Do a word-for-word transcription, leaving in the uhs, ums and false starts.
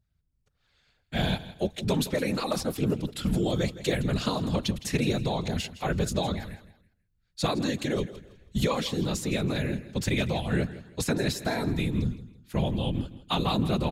Och de spelar in alla sina filmer på två veckor, men han har typ tre dagars arbetsdagar. Så han dyker upp, gör sina scener på tre dagar och sen är det stand-in från honom alla andra dagar.